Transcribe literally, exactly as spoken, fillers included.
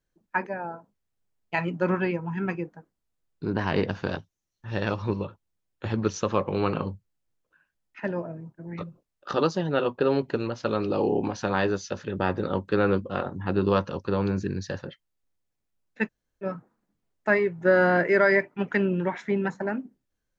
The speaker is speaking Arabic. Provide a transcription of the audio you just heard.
حاجة يعني ضرورية مهمة جدا. ده حقيقة فعلا. هي والله بحب السفر عموما أوي. حلو قوي، تمام. خلاص احنا لو كده ممكن مثلا لو مثلا عايزة تسافري بعدين أو كده نبقى نحدد وقت أو كده وننزل نسافر. فكرة. طيب، آه، ايه رأيك ممكن نروح فين مثلا؟